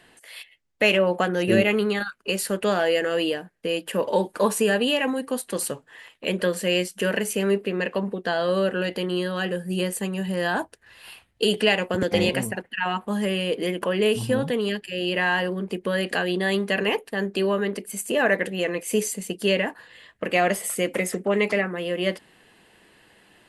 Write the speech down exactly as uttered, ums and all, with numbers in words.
Pero cuando yo era Sí. niña eso todavía no había. De hecho, o, o si había era muy costoso. Entonces yo recién mi primer computador lo he tenido a los diez años de edad. Y claro, cuando tenía que Oh, hacer trabajos de- del colegio, ujú. tenía que ir a algún tipo de cabina de internet. Antiguamente existía, ahora creo que ya no existe siquiera, porque ahora se, se presupone que la mayoría